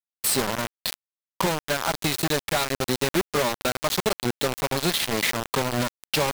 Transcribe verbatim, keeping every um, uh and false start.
con artisti del calibro di David Bromberg, ma soprattutto il famoso Station con John